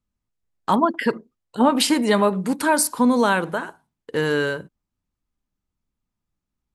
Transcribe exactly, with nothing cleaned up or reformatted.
Ama ka- ama bir şey diyeceğim. Bak, bu tarz konularda